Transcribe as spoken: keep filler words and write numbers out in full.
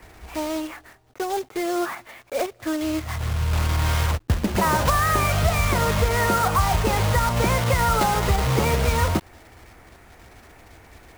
Hey, don't do it, please. Now what you do, I can't stop it, do all this in you.